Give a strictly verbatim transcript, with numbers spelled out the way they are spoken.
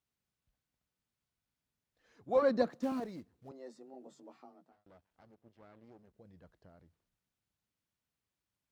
Wewe daktari, Mwenyezi Mungu Subhanahu wa Ta'ala amekujalia umekuwa ni daktari.